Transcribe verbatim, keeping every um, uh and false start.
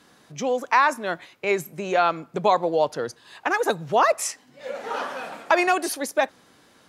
Jules Asner is the, um, the Barbara Walters. And I was like, what? I mean, no disrespect.